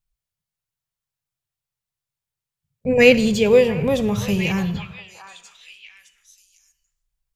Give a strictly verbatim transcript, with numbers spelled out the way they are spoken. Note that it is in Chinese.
没理解为什么为什么黑暗呢？